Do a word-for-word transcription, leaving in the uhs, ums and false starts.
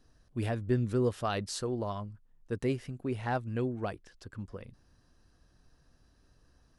We have been vilified so long that they think we have no right to complain.